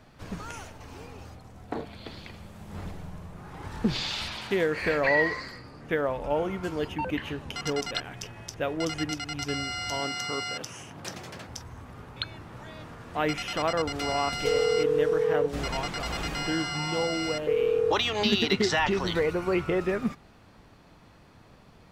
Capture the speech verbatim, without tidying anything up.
Here, Farrell, I'll, Farrell, I'll even let you get your kill back. That wasn't even on purpose. I shot a rocket, it never had lock on. There's no way. What do you need exactly? Just randomly hit him.